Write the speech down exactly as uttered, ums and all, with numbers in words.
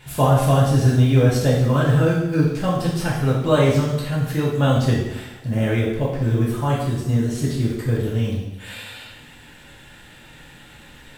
Firefighters in the U S state of Idaho who had come to tackle a blaze on Canfield Mountain, an area popular with hikers near the city of Coeur d'Alene.